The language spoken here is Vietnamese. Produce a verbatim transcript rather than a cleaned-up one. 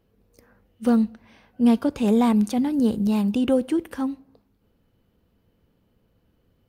Vâng, ngài có thể làm cho nó nhẹ nhàng đi đôi chút không?